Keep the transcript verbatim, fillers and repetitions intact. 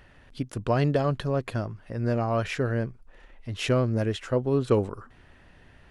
Keep the blind down till I come, and then I'll assure him, and show him that his trouble is over.